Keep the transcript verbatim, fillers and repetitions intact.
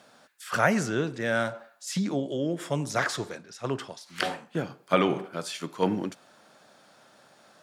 Freise, der C O O von Saxovent ist. Hallo Thorsten. Moin. Ja, hallo, herzlich willkommen und